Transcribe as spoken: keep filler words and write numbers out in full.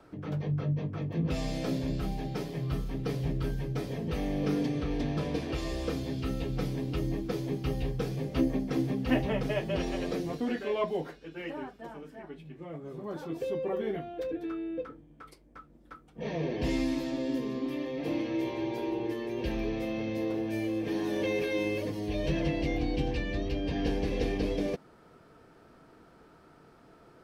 В натуре колобок. Это эти, да, да, да. Скрипочки. Да, да. Давайте сейчас все проверим.